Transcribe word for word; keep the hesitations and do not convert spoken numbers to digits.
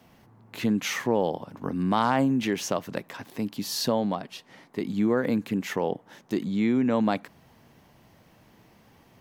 control. And remind yourself of that. God, thank you so much that you are in control, that you know my